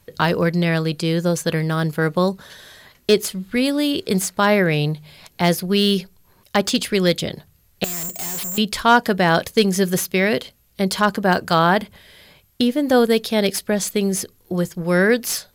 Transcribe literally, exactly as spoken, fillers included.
I ordinarily do, those that are nonverbal. It's really inspiring as we, I teach religion, and as we talk about things of the Spirit and talk about God, even though they can't express things with words,